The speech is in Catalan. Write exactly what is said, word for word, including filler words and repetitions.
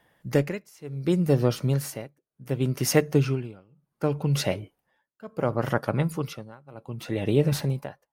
Decret cent vint de dos mil set, de vint-i-set de juliol, del Consell, que aprova el Reglament Funcional de la Conselleria de Sanitat.